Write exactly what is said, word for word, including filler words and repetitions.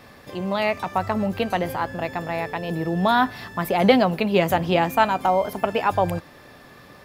Imlek, apakah mungkin pada saat mereka merayakannya di rumah masih ada nggak mungkin hiasan-hiasan atau seperti apa mungkin?